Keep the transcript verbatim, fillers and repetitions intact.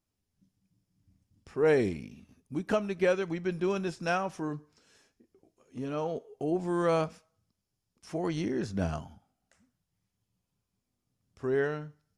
Pray. We come together. We've been doing this now for, you know, over uh, four years now. Prayer